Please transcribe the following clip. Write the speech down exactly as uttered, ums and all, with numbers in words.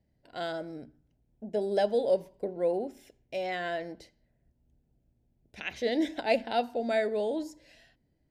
um, the level of growth and passion I have for my roles.